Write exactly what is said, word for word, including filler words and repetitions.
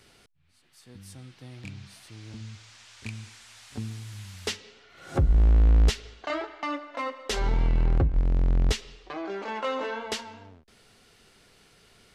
Said some things to you.